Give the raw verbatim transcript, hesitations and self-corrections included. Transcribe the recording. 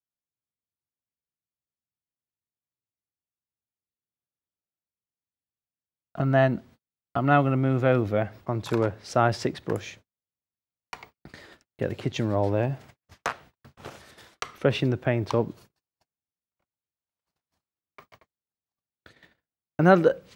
And then I'm now going to move over onto a size six brush. Get the kitchen roll there. Freshen the paint up. And I'll,